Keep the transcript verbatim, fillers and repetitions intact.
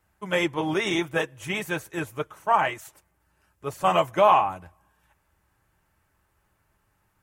you may believe that Jesus is the Christ, the Son of God,